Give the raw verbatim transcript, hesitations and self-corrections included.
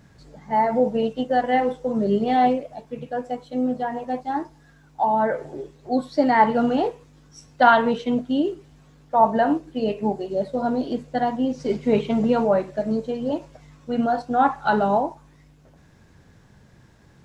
है वो वेट ही कर रहा है, उसको मिलने आए क्रिटिकल सेक्शन में जाने का चांस, और उस सिनेरियो में स्टारवेशन की प्रॉब्लम क्रिएट हो गई है। सो so, हमें इस तरह की सिचुएशन भी अवॉइड करनी चाहिए। We must not allow